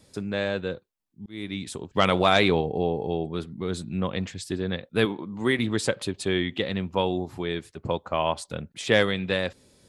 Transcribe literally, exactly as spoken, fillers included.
in there that really sort of ran away or, or or was was not interested in it. They were really receptive to getting involved with the podcast and sharing their